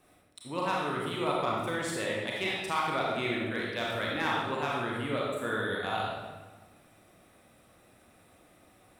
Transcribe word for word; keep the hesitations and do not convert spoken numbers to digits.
we'll have a review up on Thursday. I can't talk about the game in great depth right now. We'll have a review up for uh,